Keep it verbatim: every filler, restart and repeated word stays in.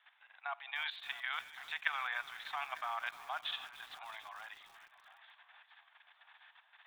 not be news to you, particularly as we've sung about it much this morning already.